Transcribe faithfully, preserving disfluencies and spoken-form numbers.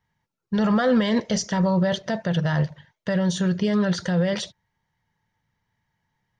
Normalment estava oberta per dalt, per on sortien els cabells.